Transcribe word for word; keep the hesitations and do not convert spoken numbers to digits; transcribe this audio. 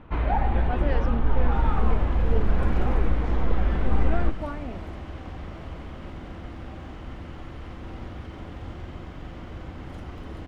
맞아요. 좀 그런 그런 과예요.